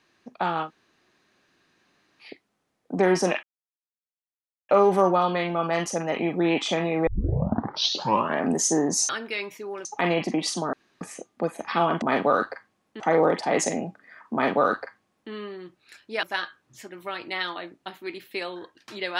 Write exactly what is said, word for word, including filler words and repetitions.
Um, there's an overwhelming momentum that you reach and you realize, time, this is, I'm going through all of, I need to be smart with, with how I'm my work, mm. prioritizing my work. Mm. Yeah, that sort of right now, I, I really feel, you know,